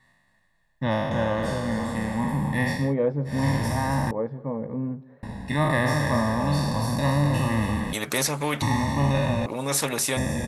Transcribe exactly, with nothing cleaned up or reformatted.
Eh, es muy a veces, o a veces como un... Creo que a veces cuando uno se concentra mucho y le piensa mucho una solución